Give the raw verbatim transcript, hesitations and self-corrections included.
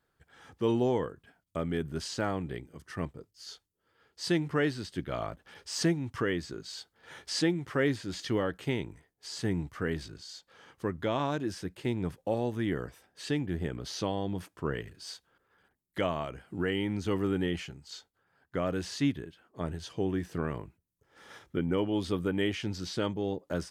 The Lord amid the sounding of trumpets. Sing praises to God. Sing praises. Sing praises to our King. Sing praises. For God is the King of all the earth. Sing to him a psalm of praise. God reigns over the nations. God is seated on his holy throne. The nobles of the nations assemble as